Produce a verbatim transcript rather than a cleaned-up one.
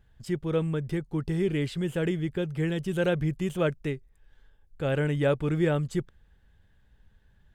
कांचीपुरममध्ये कुठेही रेशमी साडी विकत घेण्याची जरा भीतीच वाटते, कारण यापूर्वी आमची